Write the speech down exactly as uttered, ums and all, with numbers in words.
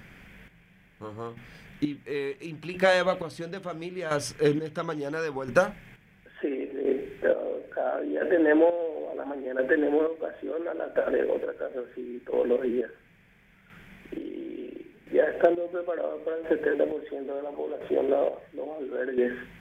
Ajá. ¿Y eh, implica evacuación de familias en esta mañana de vuelta? Sí, eh, cada día tenemos, a la mañana tenemos evacuación, a la tarde otra casa, sí, todos los días. Y ya estando preparados para el setenta por ciento de la población los, los albergues